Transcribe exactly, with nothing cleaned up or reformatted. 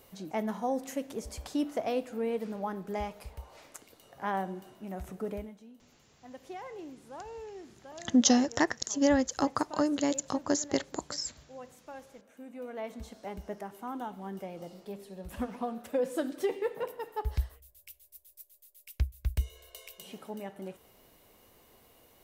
And the whole trick is to keep the eight red and the one black, um, you know, for good energy. And the peonies, those, those Джой, как активировать око, ой, блядь, око Sberbox? Or it's supposed to improve your relationship, and but I found out one day that it gets rid of the wrong person too. She called me up the next